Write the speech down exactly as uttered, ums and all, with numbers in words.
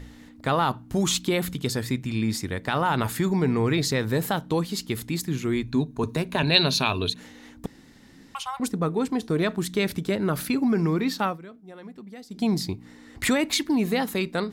Καλά, πού σκέφτηκες αυτή τη λύση, ρε? Καλά, να φύγουμε νωρίς, ε, δεν θα το έχει σκεφτεί στη ζωή του ποτέ κανένας άλλος. Ένας άνθρωπος στην παγκόσμια ιστορία που σκέφτηκε να φύγουμε νωρίς αύριο για να μην τον πιάσει η κίνηση. Πιο έξυπνη ιδέα θα ήταν